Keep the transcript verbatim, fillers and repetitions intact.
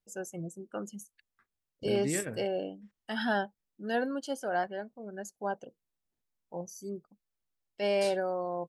pesos en ese entonces. ¿Al día? Este, ajá, no eran muchas horas, eran como unas cuatro o cinco. Pero